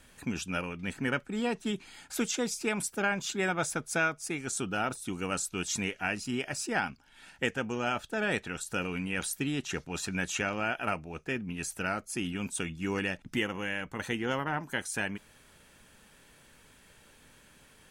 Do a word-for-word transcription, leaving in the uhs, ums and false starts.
международных мероприятий с участием стран-членов Ассоциации государств Юго-Восточной Азии АСЕАН. Это была вторая трехсторонняя встреча после начала работы администрации Юн Сок-гёля. Первая проходила в рамках саммита